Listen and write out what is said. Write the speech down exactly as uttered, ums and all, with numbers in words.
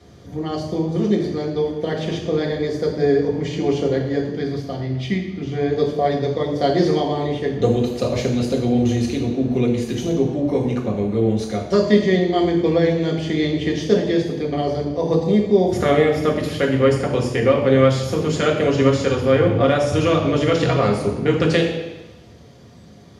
dwunastu z różnych względów w trakcie szkolenia niestety opuściło szeregi, a tutaj zostali ci, którzy dotrwali do końca, nie złamali się. Dowódca osiemnastego Łomżyńskiego Pułku Logistycznego, pułkownik Paweł Gałązka. Za tydzień mamy kolejne przyjęcie czterdziestu tym razem ochotników. Staramy wstąpić w szeregi Wojska Polskiego, ponieważ są tu szerokie możliwości rozwoju oraz dużo możliwości awansu. Był to cień...